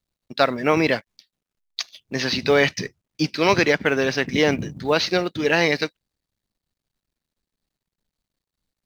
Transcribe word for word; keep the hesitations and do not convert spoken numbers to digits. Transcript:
contarme, no, mira, necesito este. Y tú no querías perder ese cliente. Tú así no lo tuvieras en este